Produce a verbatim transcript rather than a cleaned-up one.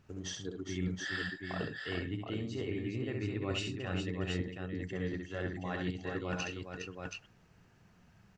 Bunun üstünde durayım. Hani evlilik deyince evliliğin de belli başlı kendine göre ülkemizde güzel maliyetleri var.